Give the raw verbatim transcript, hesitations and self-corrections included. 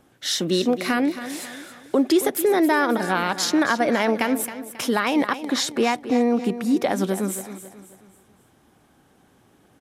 schweben kann. Und die sitzen dann da und ratschen, aber in einem ganz klein abgesperrten Gebiet. Also das ist